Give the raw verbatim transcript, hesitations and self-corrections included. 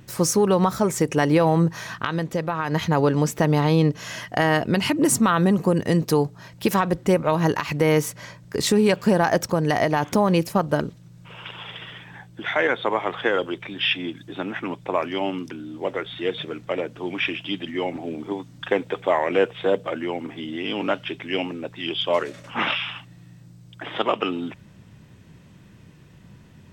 فصوله ما خلصت لليوم، عم نتابعها نحن والمستمعين. منحب نسمع منكم أنتو كيف عم بتتابعوا هالأحداث، شو هي قراءتكم لها؟ توني تفضل. الحقيقة صباح الخير قبل كل شيء. إذا نحن نطلع اليوم بالوضع السياسي بالبلد، هو مش جديد اليوم، هو, هو كانت تفاعلات سابقة اليوم هي ونتجت اليوم النتيجة صارت. السبب